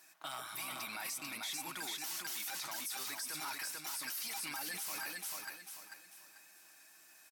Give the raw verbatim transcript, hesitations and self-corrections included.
Wählen die meisten Menschen Godot, die vertrauenswürdigste Marke, zum vierten Mal in Folge.